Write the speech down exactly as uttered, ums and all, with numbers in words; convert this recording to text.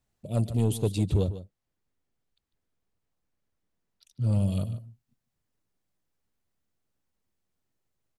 अंत में उसका जीत हुआ।